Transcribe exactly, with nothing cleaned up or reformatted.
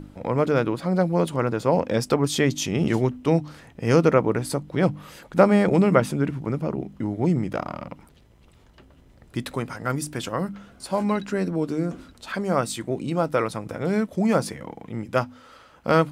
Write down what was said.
얼마 전에도 상장 보너스 관련돼서 에스 더블유 씨 에이치 요것도 에어드랍을 했었고요. 그 다음에 오늘 말씀드릴 부분은 바로 요거입니다. 비트코인 반감기 스페셜 선물 트레이드 보드 참여하시고 이만 달러 상당을 공유하세요 입니다. 아,